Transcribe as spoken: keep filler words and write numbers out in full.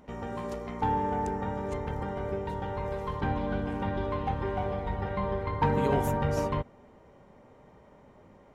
The Orphans.